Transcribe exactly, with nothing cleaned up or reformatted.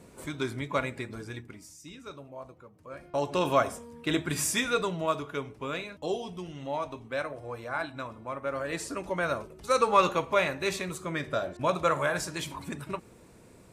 Battlefield dois mil e quarenta e dois, ele precisa de um modo campanha? Faltou voz. Que ele precisa de um modo campanha ou de um modo Battle Royale? Não, no modo Battle Royale isso não comenta não. Precisa de um modo campanha? Deixa aí nos comentários. Modo Battle Royale você deixa pra comentar no...